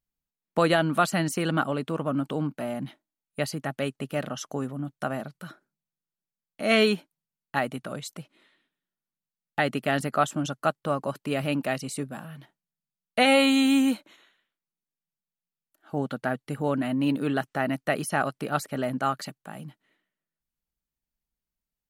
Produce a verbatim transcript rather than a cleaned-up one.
Pojan vasen silmä oli turvonnut umpeen, ja sitä peitti kerros kuivunutta verta. Ei, äiti toisti. Äiti käänsi kasvonsa kattoa kohti ja henkäisi syvään. Ei! Huuto täytti huoneen niin yllättäen, että isä otti askeleen taaksepäin.